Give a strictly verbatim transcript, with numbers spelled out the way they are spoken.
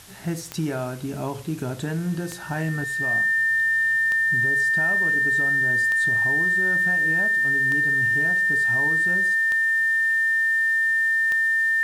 Hestia, die auch die Göttin des Heimes war. Vesta wurde besonders zu Hause verehrt und in jedem Herd des Hauses